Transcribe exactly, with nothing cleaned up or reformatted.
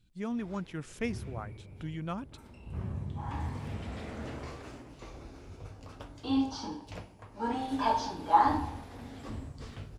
You only want your face white, do you not? 일 층 문이 닫힙니다.